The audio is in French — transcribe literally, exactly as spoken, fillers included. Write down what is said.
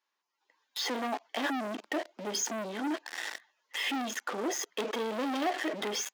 Selon Hermippe de Smyrne, Philiscos était l'élève de